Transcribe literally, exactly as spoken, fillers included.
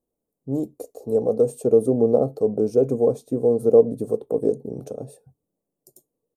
Nikt nie ma dość rozumu na to, by rzecz właściwą zrobić w odpowiednim czasie.